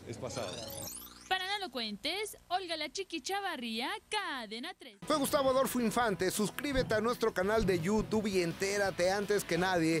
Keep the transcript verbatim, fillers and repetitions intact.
es pasado. Para No Lo Cuentes, Olga La Chiqui Chavarría, Cadena tres. Soy Gustavo Adolfo Infante, suscríbete a nuestro canal de YouTube y entérate antes que nadie